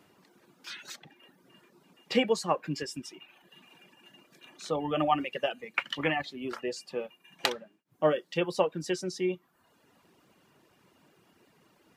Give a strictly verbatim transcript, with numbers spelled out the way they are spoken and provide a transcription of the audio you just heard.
table salt consistency. So we're going to want to make it that big. We're going to actually use this to pour it in. Alright, table salt consistency.